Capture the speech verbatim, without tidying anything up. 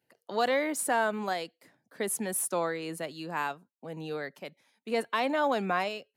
what are some like Christmas stories that you have when you were a kid? Because I know when my